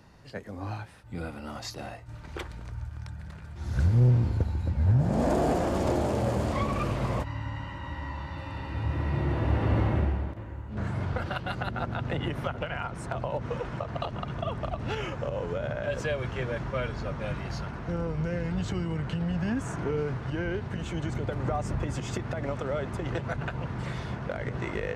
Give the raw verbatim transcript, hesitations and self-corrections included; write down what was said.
Is that your life? You have a nice day. You fucking asshole. Oh, man. That's how we keep our quotas up out here, son. Oh, man, you sure you want to give me this? Uh, yeah, pretty sure you just got that rascal piece of shit taken off the road to you. I can dig it.